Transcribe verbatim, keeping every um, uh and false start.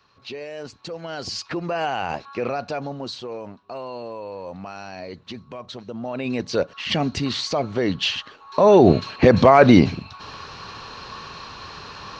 Jens Thomas Kumba Kirata Mumusong. Oh, my jukebox of the morning. It's a Shanti Savage. Oh, her body.